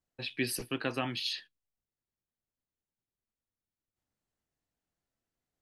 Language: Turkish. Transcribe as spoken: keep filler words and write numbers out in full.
bir sıfır kazanmış.